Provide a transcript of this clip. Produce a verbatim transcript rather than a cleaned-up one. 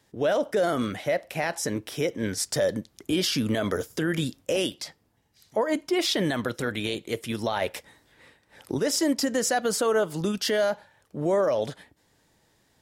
Welcome, het cats and kittens, to issue number thirty-eight, or edition number thirty-eight, if you like. Listen to this episode of Lucha World